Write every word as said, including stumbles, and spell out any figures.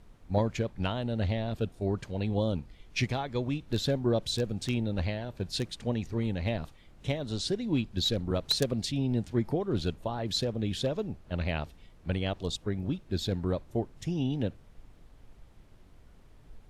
March up nine and a half at four twenty-one. Chicago wheat December up seventeen and a half at six twenty-three and a half. Kansas City wheat December up seventeen and three quarters at five seventy-seven and a half. Minneapolis spring wheat December up fourteen at